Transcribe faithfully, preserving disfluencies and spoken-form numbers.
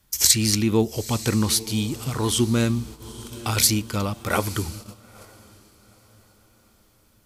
střízlivou opatrností a rozumem a říkala pravdu.